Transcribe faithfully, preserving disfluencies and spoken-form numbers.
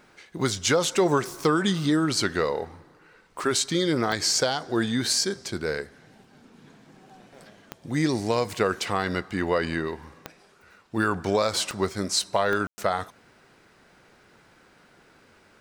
It was just over thirty years ago, Christine and I sat where you sit today. We loved our time at B Y U. We are blessed with inspired faculty.